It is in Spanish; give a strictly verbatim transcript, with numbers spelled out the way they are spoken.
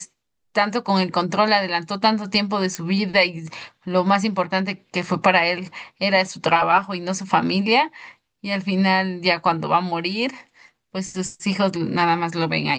tanto con el control, adelantó tanto tiempo de su vida y lo más importante que fue para él era su trabajo y no su familia. Y al final, ya cuando va a morir, pues sus hijos nada más lo ven ahí.